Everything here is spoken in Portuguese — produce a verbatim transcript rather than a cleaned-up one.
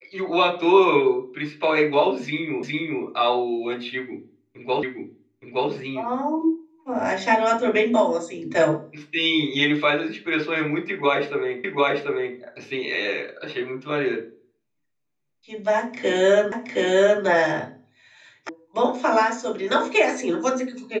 E o ator principal é igualzinho, igualzinho ao antigo. Igualzinho. Igualzinho. Oh, acharam um ator bem bom, assim, então. Sim, e ele faz as expressões muito iguais também. Iguais também. Assim, é, achei muito maneiro. Que bacana, bacana. Vamos falar sobre. Não fiquei assim, não vou dizer que eu fiquei